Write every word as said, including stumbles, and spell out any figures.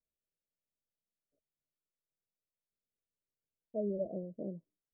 ايوه ايوه فعلا.